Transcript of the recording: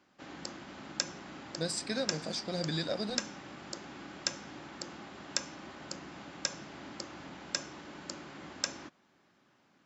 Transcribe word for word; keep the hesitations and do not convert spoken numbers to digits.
بس كده، ما ينفعش اكلها بالليل ابدا.